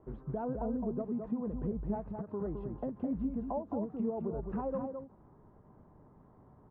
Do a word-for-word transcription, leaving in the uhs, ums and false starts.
Valid only with W two and a paid tax preparation. M K G can also hook you up with a title,